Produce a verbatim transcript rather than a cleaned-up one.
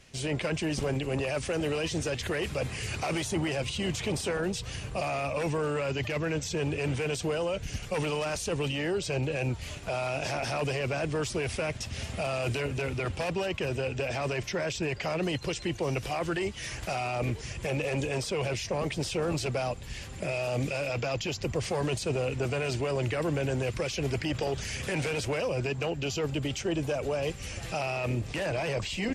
In countries, when when you have friendly relations, that's great, but obviously we have huge concerns uh, over uh, the governance in, in Venezuela over the last several years, and and uh, how they have adversely affect uh, their, their their public, uh, the, the, how they've trashed the economy, pushed people into poverty, um, and and and so have strong concerns about um, about just the performance of the, the Venezuelan government and the oppression of the people in Venezuela that don't deserve to be treated that way. Um, again, I have huge